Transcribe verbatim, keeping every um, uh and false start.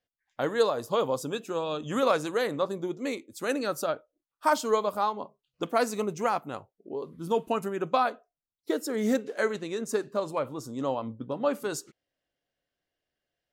I realized, you realize it rained, nothing to do with me. It's raining outside. The price is going to drop now. Well, there's no point for me to buy. Kitzer, he hid everything. He didn't say, tell his wife, listen, you know, I'm big Moifis.